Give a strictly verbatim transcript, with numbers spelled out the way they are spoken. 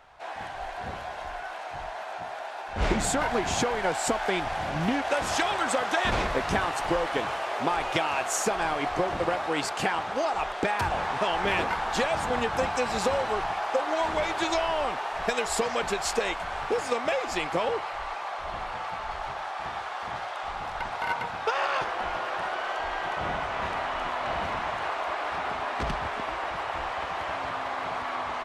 He's certainly showing us something new. The shoulders are down. The count's broken. My God, somehow he broke the referee's count. What a battle. Oh, man, just when you think this is over, the war wages on. And there's so much at stake. This is amazing, Cole.